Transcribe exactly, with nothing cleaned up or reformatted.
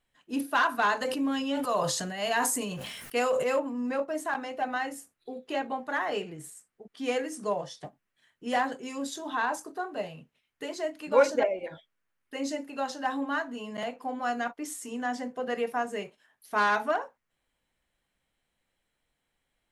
E favada que manhã gosta, né? Assim, que eu, eu, meu pensamento é mais o que é bom para eles, o que eles gostam. E, a, e o churrasco também. Tem gente que Boa gosta ideia. Da, tem gente que gosta de arrumadinho, né? Como é na piscina, a gente poderia fazer fava,